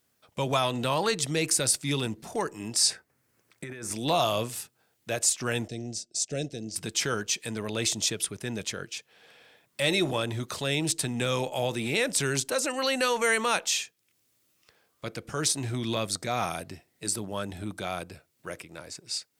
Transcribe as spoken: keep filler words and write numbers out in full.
But while knowledge makes us feel important, it is love that strengthens strengthens the church and the relationships within the church. Anyone who claims to know all the answers doesn't really know very much. But the person who loves God is the one who God recognizes.